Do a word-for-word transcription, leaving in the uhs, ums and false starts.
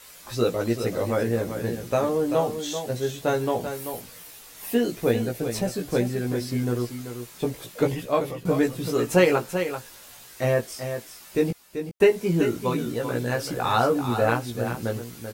Jeg sidder bare lige og tænker højt her, men der er jo enormt, altså jeg synes, der er enormt fed point, der er fantastisk point, det der med at sige, når du, som går lidt op på, mens du sidder og taler, at den identitet, hvor i at man er sit eget univers, man